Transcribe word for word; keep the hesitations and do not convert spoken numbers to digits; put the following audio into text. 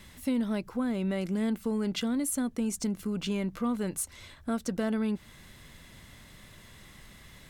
Typhoon Haikui made landfall in China's southeastern Fujian province after battering